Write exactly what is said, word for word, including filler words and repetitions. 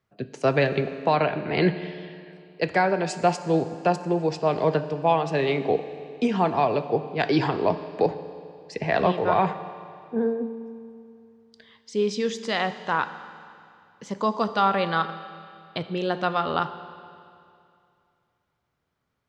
tätä vielä niin kuin paremmin. Et käytännössä tästä, tästä luvusta on otettu vaan se niin kuin ihan alku ja ihan loppu siihen elokuvaan. Mm. Siis just se, että se koko tarina, että millä tavalla